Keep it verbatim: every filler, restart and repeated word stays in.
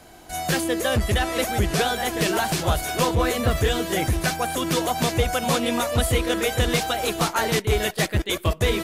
President, direct we drill dat je last was. Logo in de building. Kijk wat zo doe op mijn paper money, maak me zeker weten. Leef even al je delen, check het even, baby.